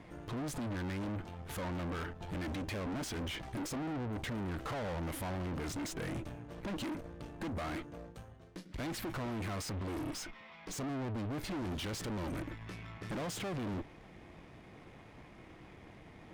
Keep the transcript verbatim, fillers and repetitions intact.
Please leave your name, phone number, and a detailed message, and someone will return your call on the following business day. Thank you. Goodbye. Thanks for calling House of Blues. Someone will be with you in just a moment. It all started in